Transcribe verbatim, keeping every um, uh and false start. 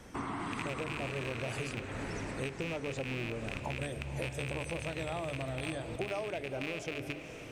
Más reportajes. Esto es una cosa muy buena. Hombre, el centro ha quedado de maravilla. Una obra que también solicitó